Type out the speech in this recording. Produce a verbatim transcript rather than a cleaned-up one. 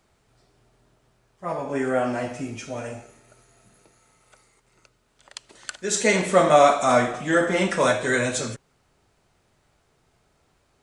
probably around nineteen twenty. This came from a, a European collector, and it's a